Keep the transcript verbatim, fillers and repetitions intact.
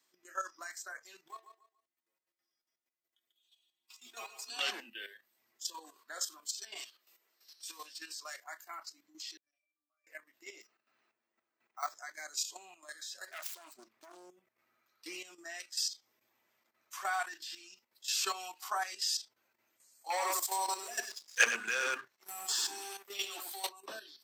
You heard Black Star in what? You know what I'm saying? Legendary. So that's what I'm saying. So it's just like I constantly do shit I ever did. I, I got a song, like I said, I got songs with Boom, D M X, Prodigy, Sean Price, all the fallen legends. Eminem. You know what I'm saying? They ain't no fallen legends.